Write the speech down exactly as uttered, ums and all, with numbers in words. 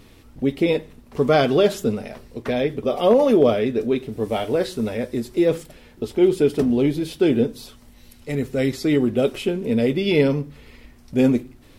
We can't provide less than that, okay? But the only way that we can provide less than that is if the school system loses students, and if they see a reduction in A D M, then the